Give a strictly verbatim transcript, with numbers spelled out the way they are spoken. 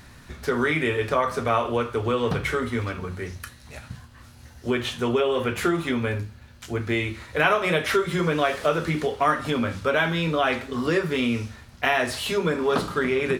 to read it, it talks about what the will of a true human would be. Yeah. Which the will of a true human would be, and I don't mean a true human like other people aren't human, but I mean like living as human was created